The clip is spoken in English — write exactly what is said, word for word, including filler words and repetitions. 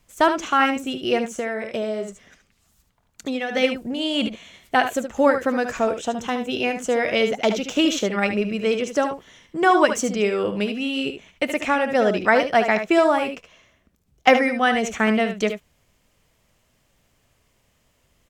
Sometimes the answer is, you know, they need that support from a coach. Sometimes the answer is education, right? Maybe they just don't know what to do. Maybe it's accountability, right? Like, I feel like everyone is kind of different